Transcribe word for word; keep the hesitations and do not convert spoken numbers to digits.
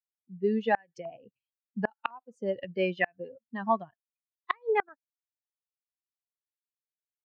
Vuja de, the opposite of deja vu. Now hold on. I never